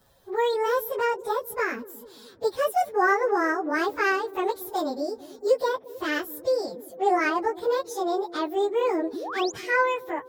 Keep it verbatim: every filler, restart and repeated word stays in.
Worry less about dead spots. Because with wall-to-wall Wi-Fi from Xfinity, you get fast speeds, reliable connection in every room, and power for